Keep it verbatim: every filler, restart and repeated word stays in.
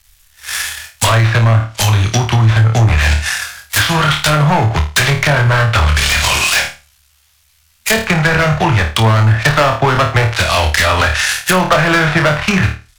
Maisema oli utuisen uninen ja suorastaan houkutteli käymään talvilevolle. Hetken verran kuljettuaan he saapuivat metsäaukealle, jolta he löysivät hirttä.